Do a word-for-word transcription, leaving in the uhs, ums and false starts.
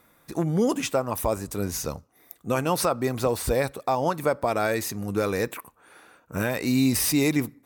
O mundo está numa fase de transição. Nós não sabemos ao certo aonde vai parar esse mundo elétrico, né? E se ele